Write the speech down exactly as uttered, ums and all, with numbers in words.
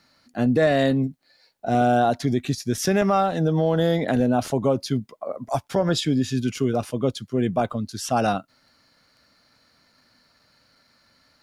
And then uh, I took the kids to the cinema in the morning, and then I forgot to, I promise you this is the truth, I forgot to put it back onto Salah.